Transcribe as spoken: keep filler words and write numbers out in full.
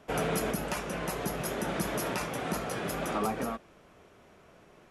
I like it.